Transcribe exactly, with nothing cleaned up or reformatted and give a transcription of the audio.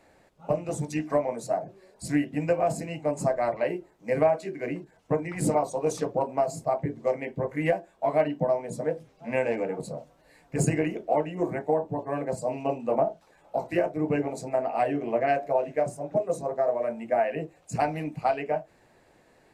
बन्द सूची क्रम अनुसार श्री बिन्दवासिनी कंसाकारलाई निर्वाचित गरी प्रतिनिधि सभा सदस्य पदमा स्थापित गर्ने प्रक्रिया अगाडि बढाउने समेत निर्णय गरेको छ। त्यसैगरी अडियो रेकर्ड प्रकरणका सम्बन्धमा अख्तियार दुरुपयोग अनुसन्धान आयोग लगायतका अधिकार सम्पन्न सरकारवाला निकायले छानबिन थालेका